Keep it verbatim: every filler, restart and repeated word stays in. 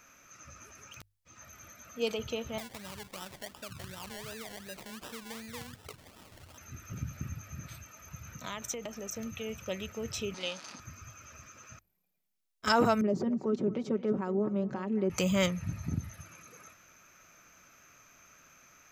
ये देखिए फ्रेंड्स, हमारी प्याज कटकर तैयार हो गई है। अब लहसुन छील लेंगे। आठ से दस लहसुन के कली को छील लें। अब हम लहसुन को छोटे छोटे भागों में काट लेते हैं।